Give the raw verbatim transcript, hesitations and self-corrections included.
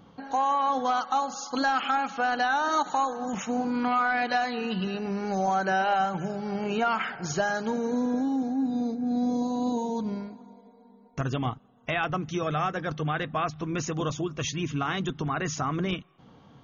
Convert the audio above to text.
وأصلح فلا خوف عليهم ولا هم يحزنون। तर्जमा, ए आदम की औलाद, अगर तुम्हारे पास तुम में से वो रसूल तशरीफ लाएं जो तुम्हारे सामने